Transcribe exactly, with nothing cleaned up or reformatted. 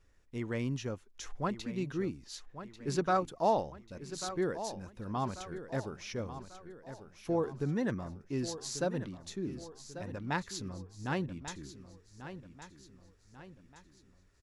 A range of twenty degrees is about all that the spirits in a thermometer ever show, for the minimum is seventy-two and the maximum ninety-two.